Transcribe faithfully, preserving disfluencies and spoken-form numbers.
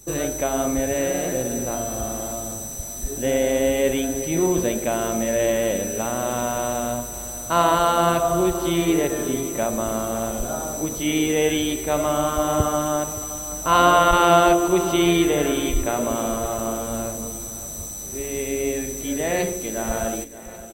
camerella, le rinchiuse in camerella, a cucire ricamar, cucire ricamar, a cucire ricamar, per chi le che la